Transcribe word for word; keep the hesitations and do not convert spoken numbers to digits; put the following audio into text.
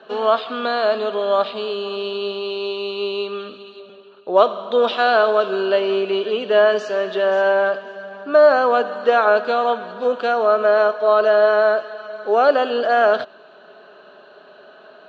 الرحمن الرحيم والضحى والليل إذا سجى ما ودعك ربك وما قلى وللآخرة